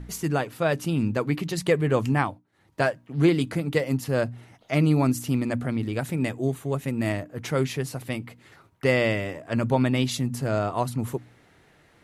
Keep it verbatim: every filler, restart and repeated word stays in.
listed like thirteen that we could just get rid of now, that really couldn't get into anyone's team in the Premier League. I think they're awful. I think they're atrocious. I think they're an abomination to Arsenal football.